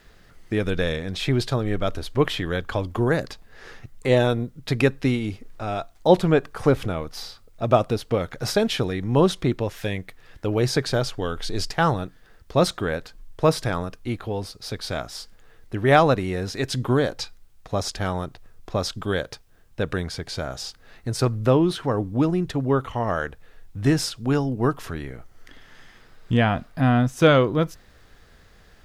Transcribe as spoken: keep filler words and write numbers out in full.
the other day, and she was telling me about this book she read called Grit. And to get the uh, ultimate cliff notes about this book, essentially, most people think the way success works is talent plus grit plus talent equals success. The reality is it's grit plus talent plus grit that brings success. And so those who are willing to work hard, this will work for you. Yeah. Uh, so let's